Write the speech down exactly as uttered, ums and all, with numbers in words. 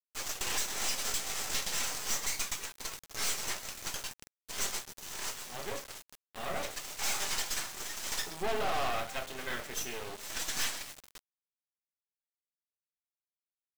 Voila! Captain America shield.